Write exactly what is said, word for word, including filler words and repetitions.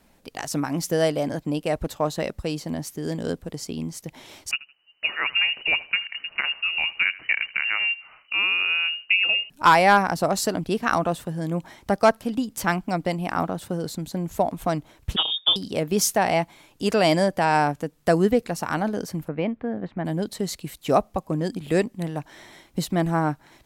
Det er der så mange steder i landet, den ikke er, på trods af, at priserne er steget noget på det seneste. Ejere, altså også selvom de ikke har afdragsfrihed nu, der godt kan lide tanken om den her afdragsfrihed som sådan en form for en pli, at hvis der er et eller andet, der, der, der udvikler sig anderledes end forventet, hvis man er nødt til at skifte job og gå ned i løn, eller hvis man har